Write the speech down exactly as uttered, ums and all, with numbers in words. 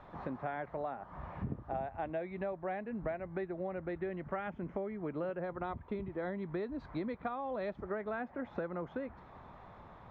It's Tires for Life. Uh, I know you know Brandon. Brandon will be the one to be doing your pricing for you. We'd love to have an opportunity to earn your business. Give me a call. Ask for Greg Laster, seven oh six,